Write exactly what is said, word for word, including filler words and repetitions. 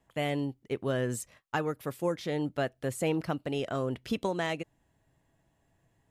Then it was, I worked for Fortune, but the same company owned People magazine.